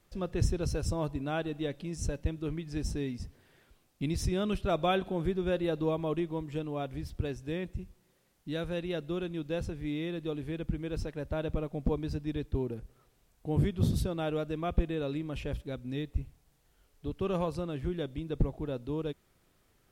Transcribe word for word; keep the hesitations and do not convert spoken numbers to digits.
décima terceira sessão ordinária, dia quinze de setembro de dois mil e dezesseis. Iniciando os trabalhos, convido o vereador Amaury Gomes Januário, vice-presidente, e a vereadora Nildessa Vieira de Oliveira, primeira secretária, para compor a mesa diretora. Convido o funcionário Ademar Pereira Lima, chefe de gabinete, doutora Rosana Júlia Binda, procuradora,